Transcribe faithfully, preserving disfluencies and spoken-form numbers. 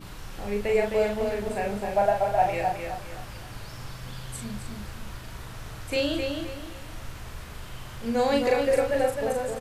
Ahorita ya podemos regresar un poco a la normalidad. Sí, sí. Sí. No, y creo que son de las cosas